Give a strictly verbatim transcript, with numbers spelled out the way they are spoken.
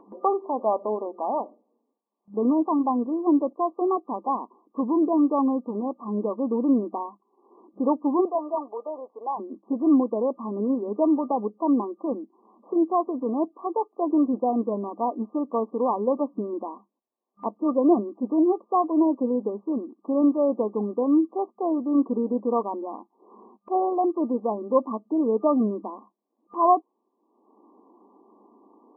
어떤 차가 떠오를까요? 내년 상반기 현대차 소나타가 부분 변경을 통해 반격을 노립니다. 비록 부분 변경 모델이지만 지금 모델의 반응이 예전보다 못한 만큼 신차 수준의 파격적인 디자인 변화가 있을 것으로 알려졌습니다. 앞쪽에는 기존 헥사곤의 그릴 대신 그랜저에 적용된 캐스케이딩 그릴이 들어가며 테일램프 디자인도 바뀔 예정입니다. 파워